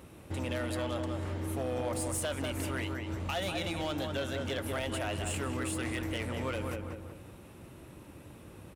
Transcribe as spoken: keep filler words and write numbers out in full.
in Arizona for seventy-three. I think anyone that doesn't get a franchise, I sure wish they would have.